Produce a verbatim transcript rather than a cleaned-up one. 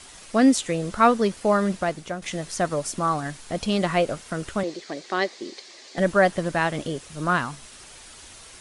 One stream, probably formed by the junction of several smaller, attained a height of from twenty to twenty-five feet, and a breadth of about an eighth of a mile.